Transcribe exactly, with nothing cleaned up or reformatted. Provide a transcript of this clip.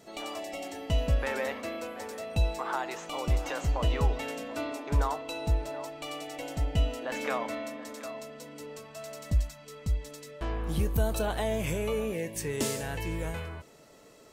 Baby, my heart is only just for you, you know. Let's go. You thought I hated it,